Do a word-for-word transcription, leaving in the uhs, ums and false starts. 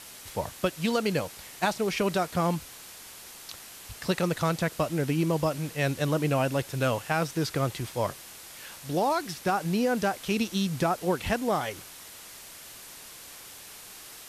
far. But you let me know. ask noah show dot com. Click on the contact button or the email button and, and let me know. I'd like to know. Has this gone too far? blogs dot neon dot k d e dot org. Headline.